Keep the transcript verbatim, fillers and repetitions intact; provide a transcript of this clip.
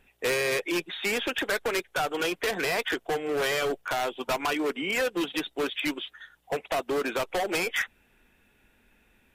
É, e se isso estiver conectado na internet, como é o caso da maioria dos dispositivos computadores atualmente,